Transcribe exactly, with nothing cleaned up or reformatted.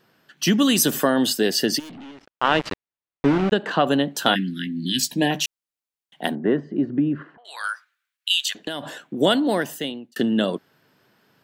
Jubilees affirms this as I think the covenant timeline must match, and this is before Egypt. Now, one more thing to note.